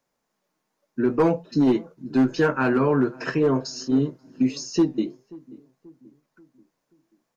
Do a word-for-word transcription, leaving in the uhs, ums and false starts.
Le banquier devient alors le créancier du cédé.